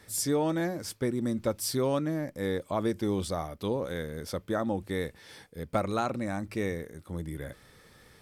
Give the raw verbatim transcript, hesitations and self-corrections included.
Sperimentazione, eh, avete osato, eh, sappiamo che eh, parlarne anche, come dire,